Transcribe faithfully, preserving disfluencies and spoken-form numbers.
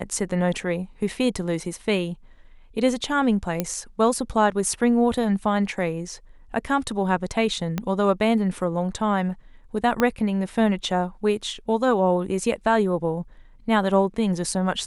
said the notary, who feared to lose his fee. "It is a charming place, well supplied with spring water and fine trees, a comfortable habitation, although abandoned for a long time, without reckoning the furniture, which, although old, is yet valuable, now that old things are so much